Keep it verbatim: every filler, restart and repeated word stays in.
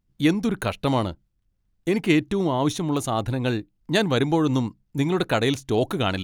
എന്തൊരു കഷ്ടമാണ്! എനിക്ക് ഏറ്റവും ആവശ്യമുള്ള സാധനങ്ങൾ ഞാൻ വരുമ്പോഴൊന്നും നിങ്ങളുടെ കടയിൽ സ്റ്റോക്ക് കാണില്ല.